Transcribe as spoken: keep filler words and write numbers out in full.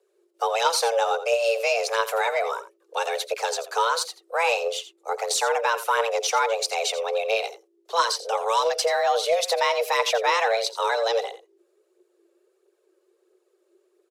But we also know a B E V is not for everyone, whether it's because of cost, range, or concern about finding a charging station when you need it. Plus, the raw materials used to manufacture batteries are limited.